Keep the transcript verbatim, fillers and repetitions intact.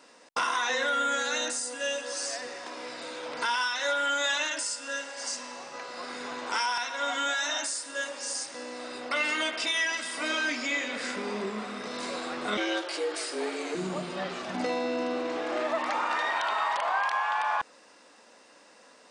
I am restless, I am restless, I am restless. I'm looking for you, I'm looking for you.